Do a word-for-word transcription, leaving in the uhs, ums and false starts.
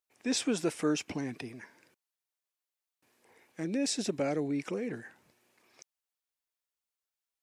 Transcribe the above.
This was the first planting. And this is about a week later.